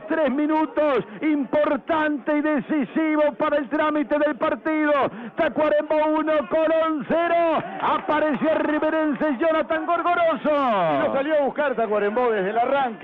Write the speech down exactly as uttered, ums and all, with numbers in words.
Tres minutos, importante y decisivo para el trámite del partido. Tacuarembó uno, Colón cero. Apareció el riverense Jonathan Gorgoroso. Lo salió a buscar Tacuarembó desde el arranque.